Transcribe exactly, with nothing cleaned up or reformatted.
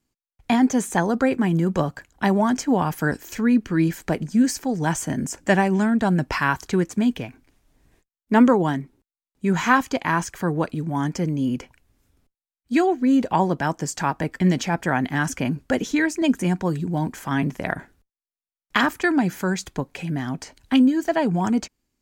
And to celebrate my new book, I want to offer three brief but useful lessons that I learned on the path to its making. Number one, you have to ask for what you want and need. You'll read all about this topic in the chapter on asking, but here's an example you won't find there. After my first book came out, I knew that I wanted to